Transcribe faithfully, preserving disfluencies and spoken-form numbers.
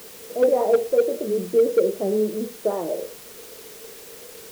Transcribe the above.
and they are expected to be based at Changi East side.